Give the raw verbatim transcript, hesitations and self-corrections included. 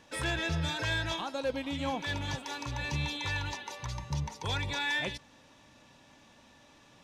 Ándale, mi niño.